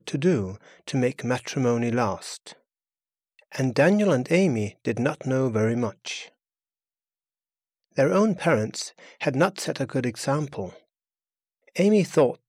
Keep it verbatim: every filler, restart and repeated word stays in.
to do to make matrimony last, and Daniel and Amy did not know very much. Their own parents had not set a good example. Amy thought